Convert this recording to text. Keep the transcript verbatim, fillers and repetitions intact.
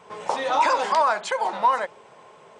Come on, triple money.